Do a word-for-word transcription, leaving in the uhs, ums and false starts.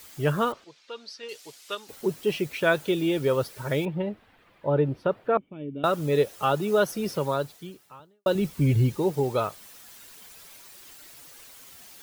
यहाँ उत्तम से उत्तम उच्च शिक्षा के लिए व्यवस्थाएं हैं और इन सब का फायदा मेरे आदिवासी समाज की आने वाली पीढ़ी को होगा।